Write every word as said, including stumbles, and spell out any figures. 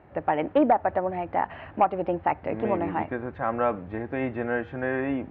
করতে পারেন এই ব্যাপারটা মনে হয় একটা মোটিভেটিং ফ্যাক্টর কি মনে হয় বিকজ হচ্ছে আমরা যেহেতু এই জেনারেশনেরই